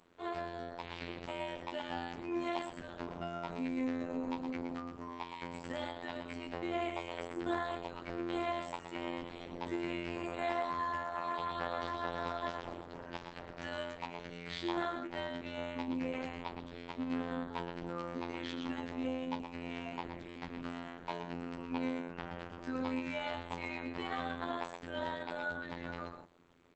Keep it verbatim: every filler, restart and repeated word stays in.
То я тебя остановлю.